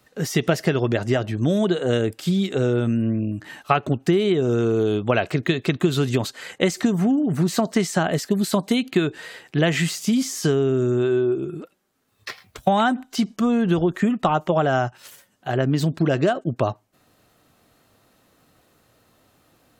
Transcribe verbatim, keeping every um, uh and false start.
c'est Pascal Roberdière du Monde euh, qui euh, racontait euh, voilà, quelques, quelques audiences. Est-ce que vous, vous sentez ça? Est-ce que vous sentez que la justice euh, prend un petit peu de recul par rapport à la, à la maison Poulaga ou pas?